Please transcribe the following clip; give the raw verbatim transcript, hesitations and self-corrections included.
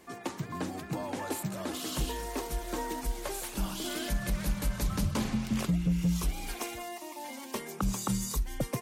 More power stash. Stash.